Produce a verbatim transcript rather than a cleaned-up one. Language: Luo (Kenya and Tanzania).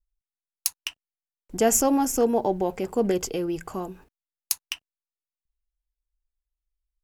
Jasomo somo oboke kobet e wi kom.